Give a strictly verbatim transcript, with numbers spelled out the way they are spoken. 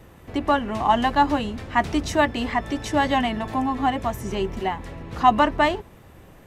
हातीपलू अलग होई हाथी छुआटी हाथी छुआ जड़े लोकों घरे पशि जाइथिला। खबर पाई